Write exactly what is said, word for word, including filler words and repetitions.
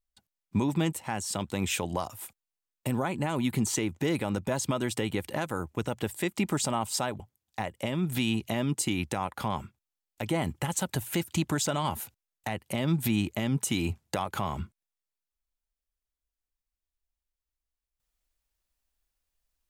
Movement has something she'll love. And right now you can save big on the best Mother's Day gift ever with up to fifty percent off site at M V M T dot com. Again, that's up to fifty percent off at M V M T dot com.